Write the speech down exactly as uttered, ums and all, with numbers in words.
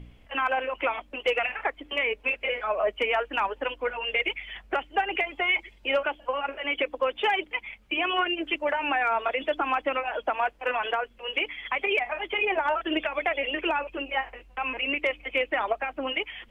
నాళాల్లో clots ఉంటే కనుక ఖచ్చితంగా అడ్మిట్ చేయాల్సిన అవసరం కూడా ఉండేది. ప్రస్తుతానికైతే ఇది ఒక శుభవార్తనే చెప్పుకోవచ్చు. అయితే సీఎంఓ నుంచి కూడా మరింత సమాచారం సమాచారం అందాల్సి ఉంది. అయితే ఎడమ చెయ్యి లాగుతుంది కాబట్టి అది ఎందుకు లాగుతుంది మరిన్ని టెస్ట్ చేసే అవకాశం ఉంది.